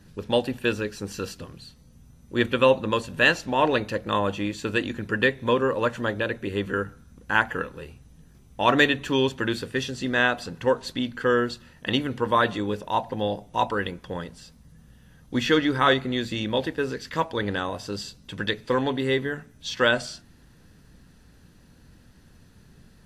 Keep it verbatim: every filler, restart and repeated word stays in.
with multiphysics and systems. We have developed the most advanced modeling technology so that you can predict motor electromagnetic behavior accurately. Automated tools produce efficiency maps and torque speed curves and even provide you with optimal operating points. We showed you how you can use the multiphysics coupling analysis to predict thermal behavior, stress,